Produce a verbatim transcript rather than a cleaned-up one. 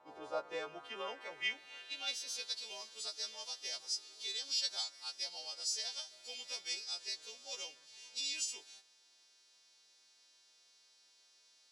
quilômetros até Muquilão, que é o rio, e mais sessenta quilômetros até Nova Tebas. Queremos chegar até Mauá da Serra, como também até Camporão. E isso